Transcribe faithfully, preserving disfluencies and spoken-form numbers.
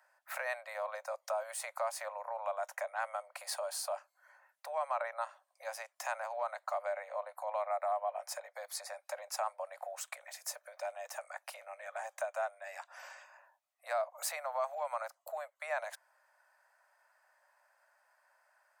frendi oli tota, yhdeksänkymmentäkahdeksan ollut rullalätkän M M-kisoissa tuomarina ja sitten hänen huonekaveri oli Colorado Avalanche eli Pepsi Centerin Zamboni kuski, niin sitten se pyytää Nathan McKinnon ja lähettää tänne. Ja, ja siinä on vaan huomannut, että kuin pieneksi